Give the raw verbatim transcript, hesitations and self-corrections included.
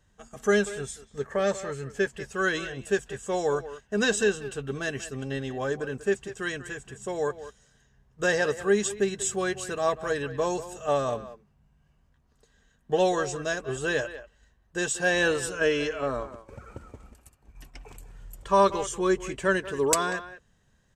For instance, the Chryslers in fifty-three and fifty-four, and this isn't to diminish them in any way, but in fifty-three and fifty-four, they had a three-speed switch that operated both uh, blowers, and that was it. This has a uh, toggle switch. You turn it to the right,